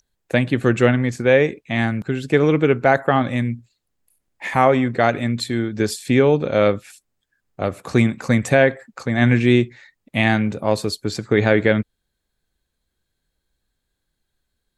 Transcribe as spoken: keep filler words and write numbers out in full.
Thank you for joining me today. And could you just get a little bit of background in how you got into this field of of clean clean tech, clean energy, and also specifically how you got into